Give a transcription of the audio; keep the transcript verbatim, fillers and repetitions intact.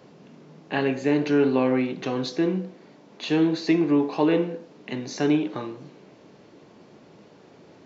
Alexander Laurie Johnston, Cheng Xinru Colin and Sunny Ang